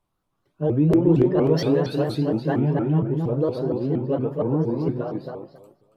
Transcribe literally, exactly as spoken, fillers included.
Albino musical va ser una plataforma de plataforma musical.